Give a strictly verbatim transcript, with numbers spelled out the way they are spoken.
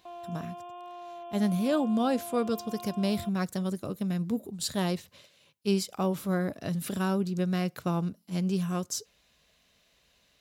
gemaakt. En een heel mooi voorbeeld wat ik heb meegemaakt en wat ik ook in mijn boek omschrijf, is over een vrouw die bij mij kwam en die had